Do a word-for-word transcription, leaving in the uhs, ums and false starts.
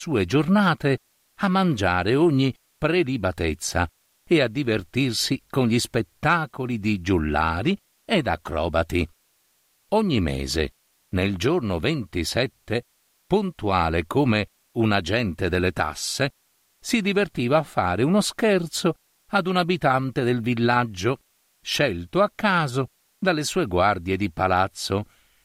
sue giornate a mangiare ogni prelibatezza e a divertirsi con gli spettacoli di giullari ed acrobati. Ogni mese, nel giorno ventisette, puntuale come un agente delle tasse, si divertiva a fare uno scherzo ad un abitante del villaggio, scelto a caso dalle sue guardie di palazzo,